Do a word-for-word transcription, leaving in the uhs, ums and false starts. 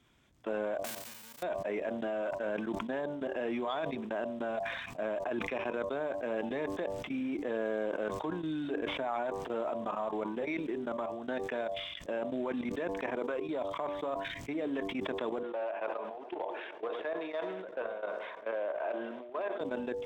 أي أن لبنان يعاني من أن الكهرباء لا تأتي كل ساعات النهار والليل، إنما هناك مولدات كهربائية خاصة هي التي تتولى هذا الموضوع. وثانيا الموازنة التي